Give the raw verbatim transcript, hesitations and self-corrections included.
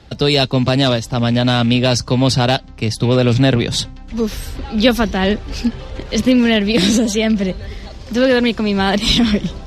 Y acompañaba esta mañana a amigas como Sara, que estuvo de los nervios. Uf, yo fatal. Estoy muy nerviosa siempre. Tuve que dormir con mi madre hoy.